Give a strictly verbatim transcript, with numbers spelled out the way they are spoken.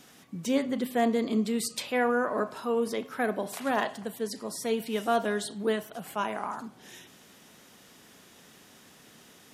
Did the defendant induce terror or pose a credible threat to the physical safety of others with a firearm?